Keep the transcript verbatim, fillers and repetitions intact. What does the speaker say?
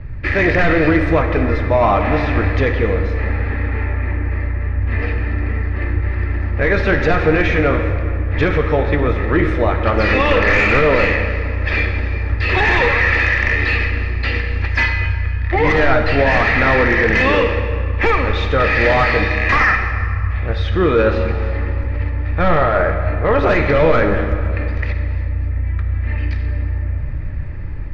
Things having reflect in this bog. This is ridiculous. I guess their definition of difficulty was reflect on everything, really. Yeah, I blocked. Now what are you gonna do? I start blocking. Now screw this. Alright, where was I going?